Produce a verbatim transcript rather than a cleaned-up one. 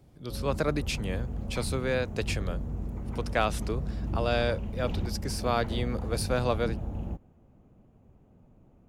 Docela tradičně časově tečeme v podcastu, ale já to vždycky svádím ve své hlavě